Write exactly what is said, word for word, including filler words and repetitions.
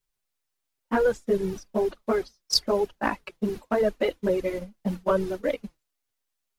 Allison's old horse strolled back in quite a bit later and won the race.